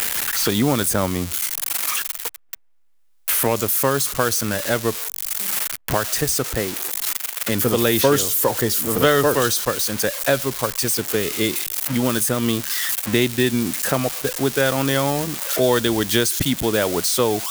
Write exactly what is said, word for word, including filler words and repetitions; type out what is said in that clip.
So you want to tell me, for the first person to ever participate in for fellatio, the first, for, okay, for the, the very first. first person to ever participate, it, you want to tell me they didn't come up th- with that on their own, or they were just people that were so